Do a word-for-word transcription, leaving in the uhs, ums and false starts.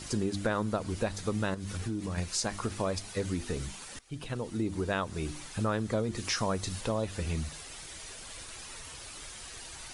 Destiny is bound up with that of a man for whom I have sacrificed everything. He cannot live without me, and I am going to try to die for him.